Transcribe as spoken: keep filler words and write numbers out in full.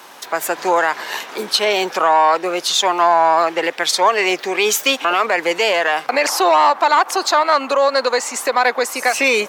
Spazzatura in centro dove ci sono delle persone, dei turisti, non è un bel vedere. Nel suo palazzo c'è un androne dove sistemare questi cartelli? Sì,